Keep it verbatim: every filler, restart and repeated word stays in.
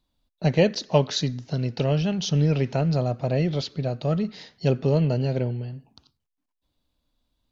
Aquests òxids de nitrogen són irritants a l'aparell respiratori i el poden danyar greument.